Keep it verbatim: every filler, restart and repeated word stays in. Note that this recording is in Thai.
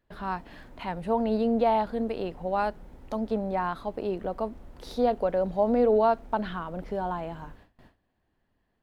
ค่ะแถมช่วงนี้ยิ่งแย่ขึ้นไปอีกเพราะว่าต้องกินยาเข้าไปอีกแล้วก็เครียดกว่าเดิมเพราะไม่รู้ว่าปัญหามันคืออะไรอะค่ะ